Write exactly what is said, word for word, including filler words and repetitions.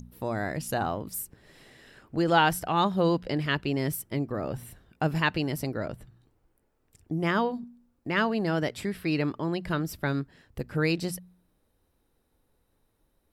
for ourselves. We lost all hope and happiness and growth, of happiness and growth. Now, now we know that true freedom only comes from the courageous